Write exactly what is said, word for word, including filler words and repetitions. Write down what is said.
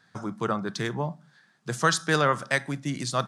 we put on the table. The first pillar of equity is not